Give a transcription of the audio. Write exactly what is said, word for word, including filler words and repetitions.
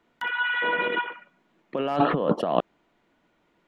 布拉克早